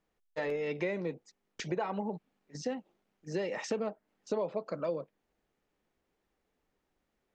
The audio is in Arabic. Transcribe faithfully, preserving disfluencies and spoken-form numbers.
جامد، مش بدعمهم. ازاي؟ ازاي احسبها؟ احسبها وفكر الاول.